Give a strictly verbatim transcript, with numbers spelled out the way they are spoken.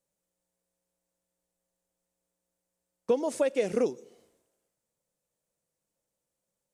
¿Cómo fue que Ruth